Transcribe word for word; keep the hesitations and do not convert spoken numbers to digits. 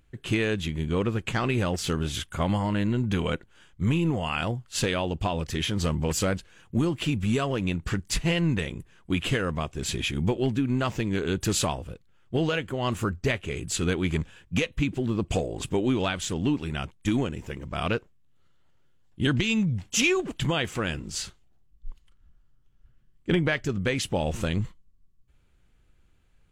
kids. You can go to the county health service. Just come on in and do it. Meanwhile, say all the politicians on both sides, we'll keep yelling and pretending we care about this issue, but we'll do nothing to, to solve it. We'll let it go on for decades so that we can get people to the polls, but we will absolutely not do anything about it. You're being duped, my friends. Getting back to the baseball thing.